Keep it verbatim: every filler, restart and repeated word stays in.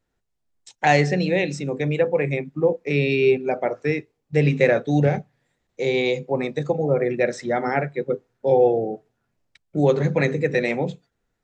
a ese nivel, sino que mira, por ejemplo, eh, en la parte de literatura, eh, exponentes como Gabriel García Márquez pues, o, u otros exponentes que tenemos.